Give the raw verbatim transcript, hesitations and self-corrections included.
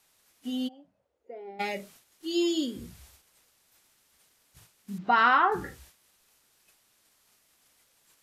He said he. Bagh